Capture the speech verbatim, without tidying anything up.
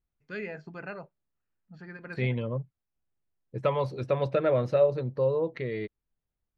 historia, es súper raro. No sé qué te parece. Sí, ¿no? Estamos, estamos tan avanzados en todo que